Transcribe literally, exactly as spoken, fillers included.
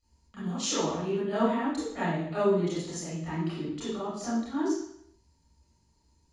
I'm not sure I even know how to pray, only just to say thank you to God sometimes.